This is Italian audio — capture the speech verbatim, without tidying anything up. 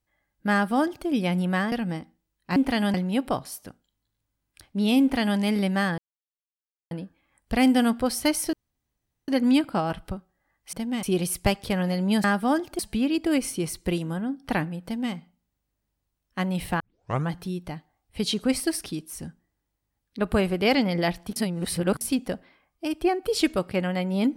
Ma a volte gli animali per me entrano al mio posto, mi entrano nelle mani, prendono possesso del mio corpo, si rispecchiano nel mio a volte spirito e si esprimono tramite me. Anni fa, a matita, feci questo schizzo. Lo puoi vedere nell'articolo in solo sito e ti anticipo che non è niente